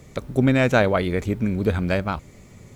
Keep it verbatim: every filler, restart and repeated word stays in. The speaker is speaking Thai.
แต่กูไม่แน่ใจว่าอีกอาทิตย์หนึ่งกูจะทำได้เปล่า